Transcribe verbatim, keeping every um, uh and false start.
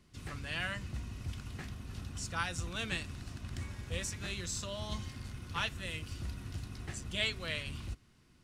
From there, sky's the limit. Basically, your soul, I think, is a gateway